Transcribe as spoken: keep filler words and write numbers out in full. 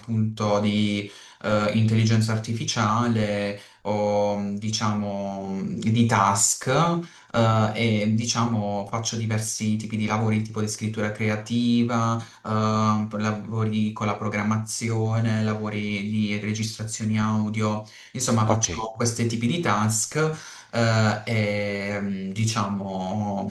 appunto di eh, intelligenza artificiale o diciamo di task eh, e diciamo faccio diversi tipi di lavori tipo di scrittura creativa, eh, lavori con la programmazione, lavori di registrazioni audio, insomma Ok. faccio questi tipi di task eh, e mm, diciamo